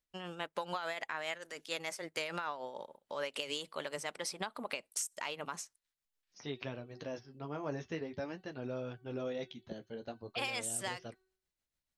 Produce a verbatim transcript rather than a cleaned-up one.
mm, me pongo a ver, a ver de quién es el tema o, o de qué disco, lo que sea, pero si no es como que tss, ahí nomás. Sí, claro, mientras no me moleste directamente no lo, no lo voy a quitar, pero tampoco le voy a Exacto. prestar.